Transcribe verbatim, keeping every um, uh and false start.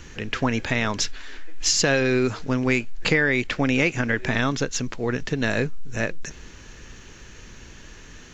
twenty pounds. So when we carry twenty-eight hundred pounds, that's important to know that